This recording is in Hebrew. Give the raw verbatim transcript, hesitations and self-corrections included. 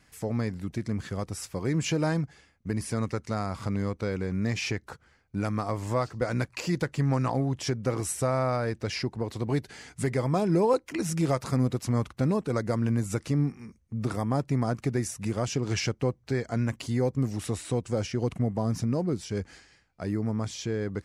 פורמה ידידותית למחירת הספרים שלהם, בניסיון לתת לחנויות האלה נשק למאבק בענקית הקימונאות שדרסה את השוק בארצות הברית, וגרמה לא רק לסגירת חנויות עצמאיות קטנות, אלא גם לנזקים דרמטיים עד כדי סגירה של רשתות ענקיות מבוססות ועשירות כמו בארנס אנד נובלס, שהיו ממש